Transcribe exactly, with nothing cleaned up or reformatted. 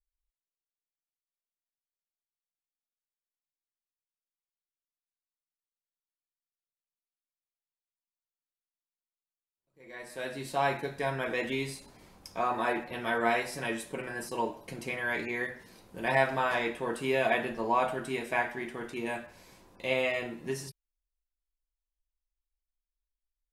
Okay guys, so as you saw, I cooked down my veggies um, I, and my rice, and I just put them in this little container right here. Then I have my tortilla. I did the La Tortilla factory tortilla, and this is